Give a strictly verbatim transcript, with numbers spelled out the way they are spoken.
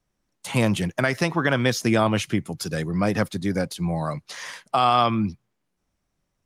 tangent. And I think we're going to miss the Amish people today. We might have to do that tomorrow. Um,